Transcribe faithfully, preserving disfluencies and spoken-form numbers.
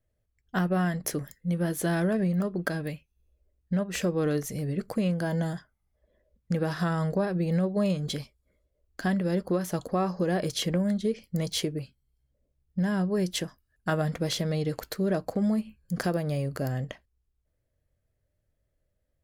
Abantu nibazaarwa baine obugabe n'obushoborozi ebirikwingana, nibahangwa baine obwengye kandi barikubaasa kwahura ekirungi n'ekibi. Nahabwekyo abantu bashemereire kutuura kumwe nk'Abanya-Uganda.